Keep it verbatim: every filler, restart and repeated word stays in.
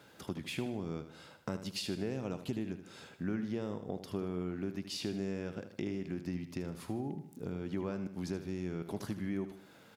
Introduction, euh, un dictionnaire. Alors quel est le, le lien entre le dictionnaire et le D U T Info? euh, Johan, vous avez euh, contribué au